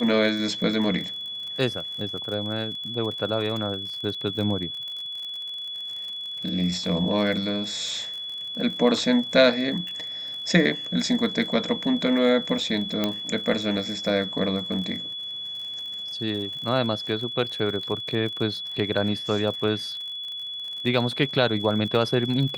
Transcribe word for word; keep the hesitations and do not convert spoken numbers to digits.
Una vez después de morir. Esa, esa, tráeme de vuelta a la vida una vez después de morir. Listo, vamos a ver los, el porcentaje. Sí, el cincuenta y cuatro punto nueve por ciento de personas está de acuerdo contigo. Sí, no, además que es súper chévere porque, pues, qué gran historia, pues, digamos que, claro, igualmente va a ser increíble